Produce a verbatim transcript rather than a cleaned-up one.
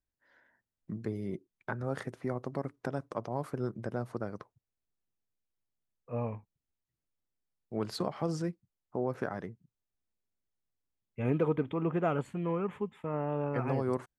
ب... انا واخد فيه يعتبر تلات اضعاف ال- ده اللي انا المفروض اخده. اه. ولسوء حظي هو وافق عليه. يعني انت كنت بتقول له كده على اساس ان هو يرفض ان هو فعادي. يرفض.